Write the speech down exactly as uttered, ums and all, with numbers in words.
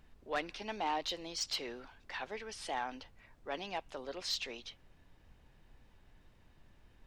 One can imagine these two, covered with sound, running up the little street.